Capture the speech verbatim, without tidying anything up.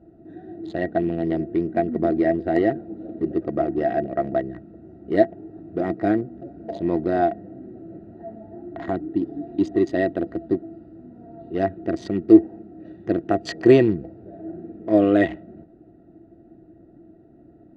Saya akan menyampingkan kebahagiaan saya untuk kebahagiaan orang banyak. Ya, doakan semoga hati istri saya terketuk, ya, tersentuh, tertouchscreen oleh